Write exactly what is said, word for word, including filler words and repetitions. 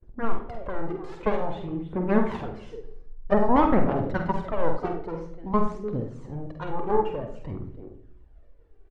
Now, found it strangely ferocious. There's another way to describe it as listless and uninteresting.